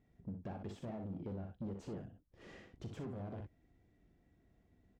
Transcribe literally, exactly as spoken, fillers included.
der er besværlige eller irriterende. De to værter